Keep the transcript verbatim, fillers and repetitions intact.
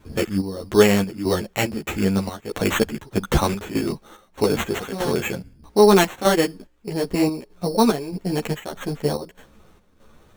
that you were a brand, that you were an entity in the marketplace that people could come to for this specific well, solution? Well, when I started, you know, being a woman in the construction field,